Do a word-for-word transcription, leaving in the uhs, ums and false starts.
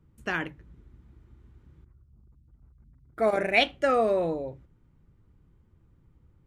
Stark. Correcto.